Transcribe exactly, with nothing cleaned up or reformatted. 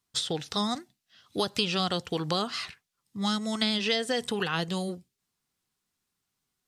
السلطان وتجارة البحر ومناجزة العدو.